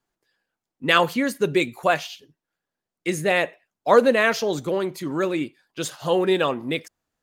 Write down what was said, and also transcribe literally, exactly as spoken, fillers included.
Now, here's the big question, is that are the Nationals going to really just hone in on Nick